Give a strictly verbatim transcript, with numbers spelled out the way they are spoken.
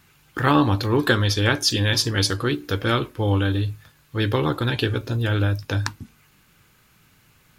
Raamatu lugemise jätsin esimese köite peal pooleli, võib-olla kunagi võtan jälle ette.